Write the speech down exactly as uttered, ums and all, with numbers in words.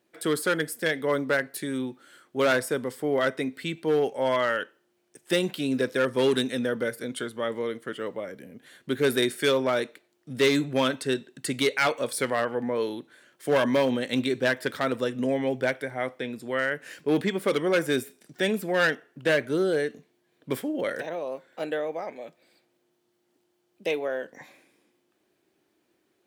To a certain extent, going back to what I said before, I think people are thinking that they're voting in their best interest by voting for Joe Biden because they feel like they want to, to get out of survival mode for a moment and get back to kind of like normal, back to how things were. But what people fail to realize is things weren't that good before. At all. Under Obama. They were...